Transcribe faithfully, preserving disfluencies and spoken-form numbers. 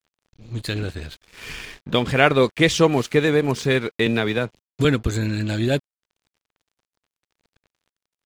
Muchas gracias. Don Gerardo, ¿qué somos? ¿Qué debemos ser en Navidad? Bueno, pues en, en Navidad